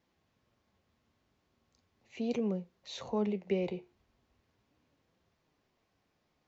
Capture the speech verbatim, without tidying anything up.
фильмы с холли бери